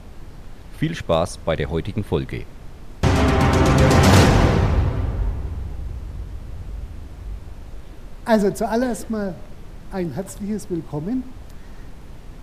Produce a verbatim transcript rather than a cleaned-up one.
Viel Spaß bei der heutigen Folge. Also zuallererst mal ein herzliches Willkommen.